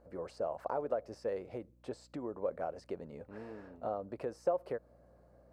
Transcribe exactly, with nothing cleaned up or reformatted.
of yourself. I would like to say, hey, just steward what God has given you, mm. um, because self-care